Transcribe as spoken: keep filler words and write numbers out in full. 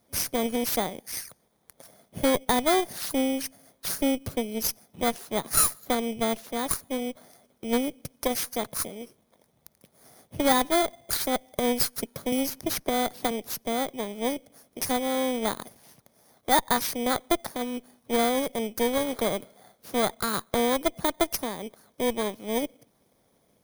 Study says, whoever sees to please the flesh from the flesh will reap destruction. Whoever is to please the Spirit from the Spirit will reap eternal life. Let us not become weary in doing good, for at all the proper time we will reap